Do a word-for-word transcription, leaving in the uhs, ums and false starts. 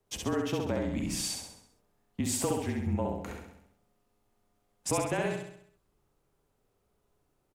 spiritual babies. You still drink milk. It's like that.